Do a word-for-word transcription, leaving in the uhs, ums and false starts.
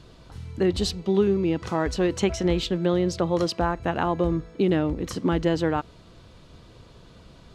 It just blew me apart. So It Takes a Nation of Millions to Hold Us Back, that album, you know, it's my desert.